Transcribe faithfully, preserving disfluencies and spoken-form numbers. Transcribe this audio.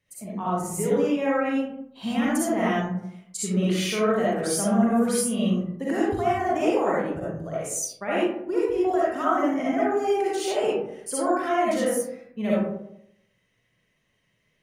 an auxiliary hand to them to make sure that there's someone overseeing the good plan that they've already put in place, right? We have people that come and, and they're really in good shape. So we're kind of just, you know,